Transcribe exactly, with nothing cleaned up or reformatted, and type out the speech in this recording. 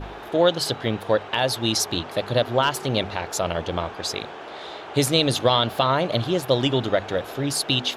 for the Supreme Court as we speak that could have lasting impacts on our democracy. His name is Ron Fine, and he is the legal director at Free Speech